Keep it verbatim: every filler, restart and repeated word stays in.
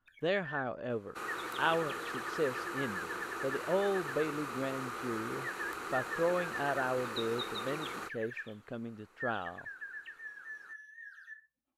There, however, our success ended, for the Old Bailey grand jury, by throwing out our bill, prevented the case from coming to trial.